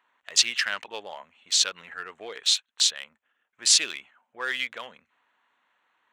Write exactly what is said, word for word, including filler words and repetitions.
As he trampled along, he suddenly heard a voice saying, "Vasily, where are you going?"